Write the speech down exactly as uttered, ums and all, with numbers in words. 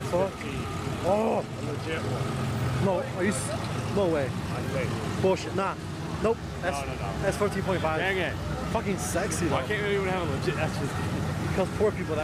forty. Oh! A legit one. No, are you... No way. Bullshit. Nah. Nope. That's, no, no, no. That's fourteen point five. Dang it. Fucking sexy though. Why can't we even have a legit... That's just... Because poor people...